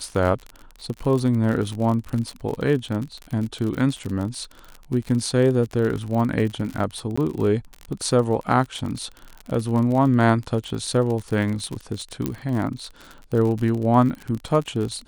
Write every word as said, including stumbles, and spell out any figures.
that, supposing there is one principal agent and two instruments, we can say that there is one agent absolutely, but several actions, as when one man touches several things with his two hands. There will be one who touches